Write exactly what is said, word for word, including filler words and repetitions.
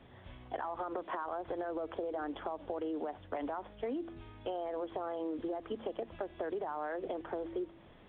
at Alhambra Palace, and they're located on twelve forty West Randolph Street. And we're selling V I P tickets for thirty dollars, and proceeds